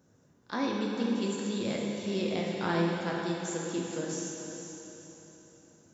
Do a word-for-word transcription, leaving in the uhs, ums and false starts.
I am meeting Kinsley at K F I Karting Circuit first